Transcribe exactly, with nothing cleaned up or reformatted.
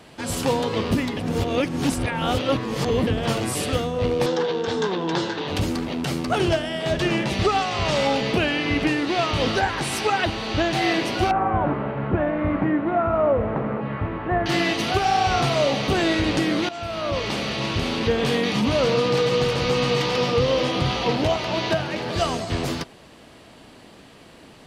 As for the people, just stand and slow. Let it roll, baby, roll. That's right. Let it roll, baby, roll. Let it roll, baby, roll. Let it roll all night long.